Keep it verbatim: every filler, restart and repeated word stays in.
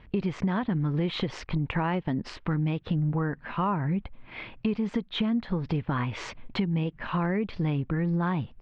It is not a malicious contrivance for making work hard. It is a gentle device to make hard labor light.